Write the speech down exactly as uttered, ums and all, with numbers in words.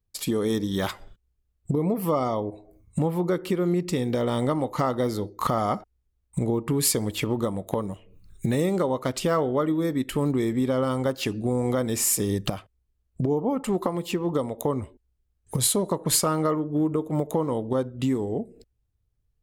industrial area. Bwe muva awo muvuga kilomita endala nga mukaaga zokka ng'otuuse mu kibuga Mukono, naye nga wakati awo waliwo ebitundu ebirala nga Kigunga ne Seeta. Bw'oba otuuka mu kibuga Mukono, osooka kusanga luguudo ku mukono ogwa ddyo